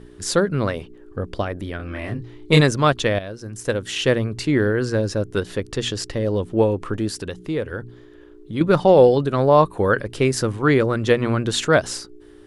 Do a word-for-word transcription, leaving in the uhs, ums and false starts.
"Certainly," replied the young man, "inasmuch as, instead of shedding tears as at the fictitious tale of woe produced at a theatre, you behold in a law court a case of real and genuine distress.